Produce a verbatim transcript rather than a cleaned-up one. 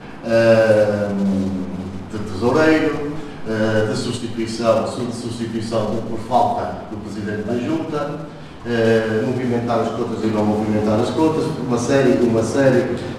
de tesoureiro, de substituição, de substituição por falta do Presidente da Junta, movimentar as cotas e não movimentar as cotas, uma série, uma série